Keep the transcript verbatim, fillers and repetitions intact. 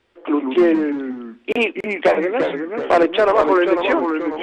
Cluchel y, y, y para echar abajo la elección.